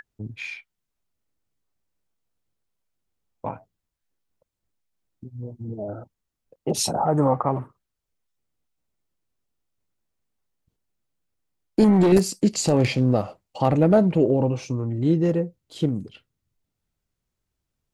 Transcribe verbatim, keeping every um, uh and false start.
Beş. Bak. Ya. Neyse hadi bakalım. İngiliz İç Savaşı'nda parlamento ordusunun lideri kimdir?